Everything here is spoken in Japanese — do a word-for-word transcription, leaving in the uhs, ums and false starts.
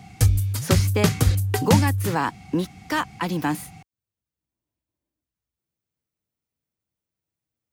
そしてごがつはみっかあります。